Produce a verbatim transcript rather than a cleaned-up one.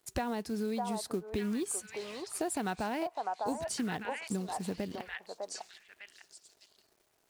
spermatozoïdes jusqu'au pénis, ça, ça m'apparaît optimal. Donc ça s'appelle la